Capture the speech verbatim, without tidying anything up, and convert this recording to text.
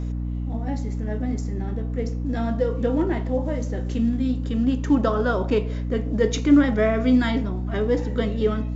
or else is eleven is another place. Now the the one I told her is the Kim Lee. Kim Lee two dollar. Okay, the the chicken rice very nice. No, I always go and eat one.